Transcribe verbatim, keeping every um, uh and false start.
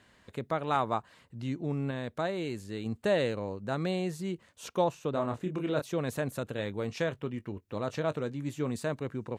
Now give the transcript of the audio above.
che parlava di un paese intero da mesi scosso da una fibrillazione senza tregua, incerto di tutto, lacerato da divisioni sempre più profonde